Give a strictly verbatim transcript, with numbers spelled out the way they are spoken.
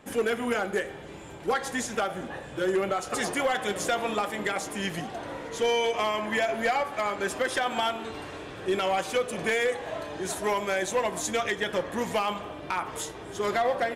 phone everywhere and there. Watch this interview, then you understand. This is D Y twenty-seven Laughing Gas T V. So um, we, are, we have um, a special man in our show today. He's from, uh, he's one of the senior agents of ProVam apps. So what can you